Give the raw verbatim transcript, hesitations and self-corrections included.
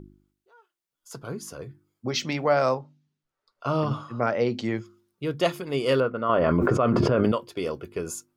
Yeah, I suppose so. Wish me well. Oh, in my ague. You're definitely iller than I am because I'm determined not to be ill because